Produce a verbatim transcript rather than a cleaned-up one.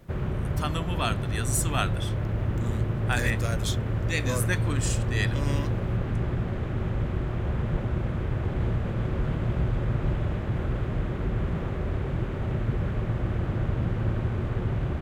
tanımı vardır, yazısı vardır. Hmm. Hani evet, vardır. Denizde doğru. Kuş diyelim. Hmm.